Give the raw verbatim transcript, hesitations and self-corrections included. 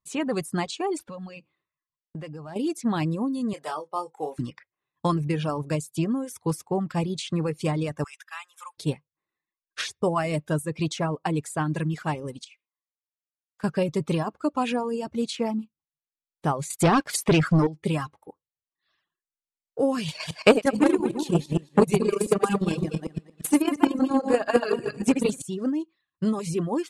беседовать с начальством и... Договорить Манюне не дал полковник. Он вбежал в гостиную с куском коричнево-фиолетовой ткани в руке. «Что это?» — закричал Александр Михайлович. «Какая-то тряпка», — пожала я плечами. Толстяк встряхнул тряпку. «Ой, это брюки!» — удивился Манюнин. «Цвет немного э, депрессивный, но зимой